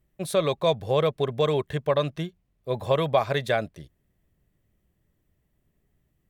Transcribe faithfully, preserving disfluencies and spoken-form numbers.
ଅଧିକାଂଶ ଲୋକ ଭୋର ପୂର୍ବରୁ ଉଠିପଡ଼ନ୍ତି ଓ ଘରୁ ବାହାରିଯାଆନ୍ତି ।